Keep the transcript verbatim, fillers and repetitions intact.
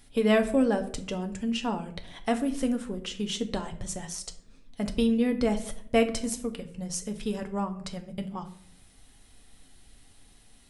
He therefore left to John Trenchard everything of which he should die possessed, and being near death begged his forgiveness if he had wronged him in aught.